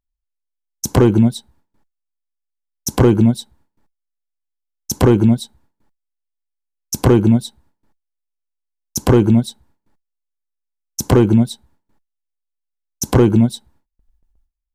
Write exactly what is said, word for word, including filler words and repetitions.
Спрыгнуть. Спрыгнуть. Спрыгнуть. Спрыгнуть. Спрыгнуть. Спрыгнуть. Спрыгнуть.